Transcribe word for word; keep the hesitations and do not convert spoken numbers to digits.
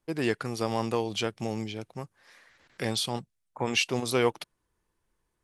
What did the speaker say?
Ve de yakın zamanda olacak mı olmayacak mı? En son konuştuğumuzda yoktu.